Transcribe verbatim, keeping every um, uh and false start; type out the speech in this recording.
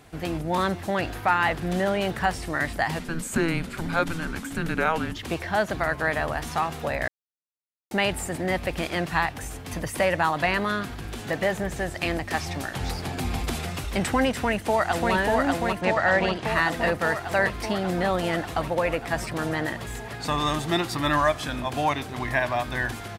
The one point five million customers that have been saved from having an extended outage because of our GridOS software made significant impacts to the state of Alabama, the businesses, and the customers. In twenty twenty-four alone, we've already had over thirteen million avoided customer minutes. So those minutes of interruption avoided that we have out there